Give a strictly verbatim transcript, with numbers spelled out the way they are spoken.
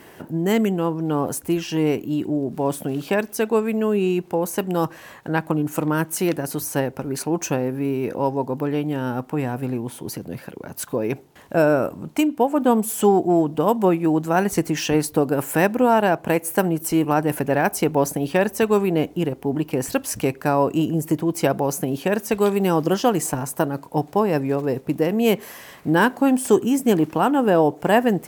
neminovno stiže i u Bosnu i Hercegovinu i posebno nakon informacije da su se prvi slučajevi ovog oboljenja pojavili u susjednoj Hrvatskoj. Tim povodom su u Doboju dvadeset šestog februara predstavnici Vlade Federacije Bosne i Hercegovine i Republike Srpske kao i institucija Bosne i Hercegovine održali sastanak o pojavi ove epidemije na kojem su iznijeli planove o preventivnim